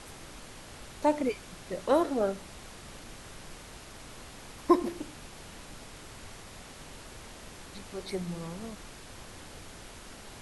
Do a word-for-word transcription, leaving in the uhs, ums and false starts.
Tá acredita? Aham. De continuar.